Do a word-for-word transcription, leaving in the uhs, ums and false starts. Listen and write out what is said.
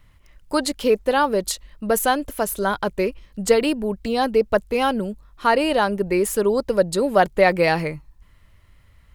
ਕੁੱਝ ਖੇਤਰਾਂ ਵਿੱਚ, ਬਸੰਤ ਫ਼ਸਲਾਂ ਅਤੇ ਜੜੀ ਬੂਟੀਆਂ ਦੇ ਪੱਤਿਆਂ ਨੂੰ ਹਰੇ ਰੰਗ ਦੇ ਸਰੋਤ ਵਜੋਂ ਵਰਤਿਆ ਗਿਆ ਹੈ।